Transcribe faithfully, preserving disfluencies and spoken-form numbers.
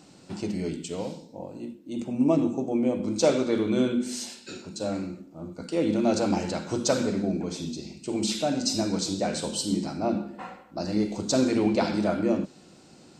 이렇게 되어 있죠. 어, 이, 이 본문만 놓고 보면 문자 그대로는 곧장 어, 그러니까 깨어 일어나자 말자 곧장 데리고 온 것인지 조금 시간이 지난 것인지 알 수 없습니다만 만약에 곧장 데려온 게 아니라면